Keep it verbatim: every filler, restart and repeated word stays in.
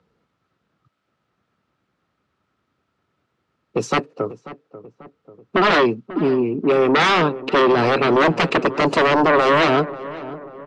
Exacto, exacto, exacto. No, y, y- y además que las herramientas que te están trayendo la I A